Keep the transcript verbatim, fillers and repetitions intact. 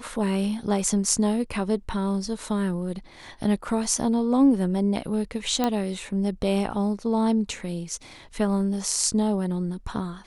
Halfway lay some snow-covered piles of firewood, and across and along them a network of shadows from the bare old lime trees fell on the snow and on the path.